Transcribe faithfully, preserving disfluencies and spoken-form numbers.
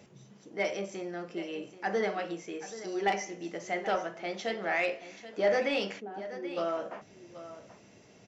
That is in okay. Other than what he says, he likes to be the center of attention, right? The other day in class, we were